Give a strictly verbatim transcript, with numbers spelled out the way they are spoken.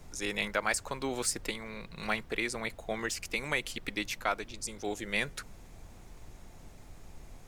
Ainda mais quando você tem um, uma empresa, um e-commerce que tem uma equipe dedicada de desenvolvimento.